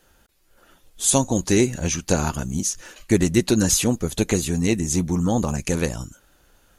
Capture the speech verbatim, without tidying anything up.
Sans compter, ajouta Aramis, que les détonations peuvent occasionner des éboulements dans la caverne.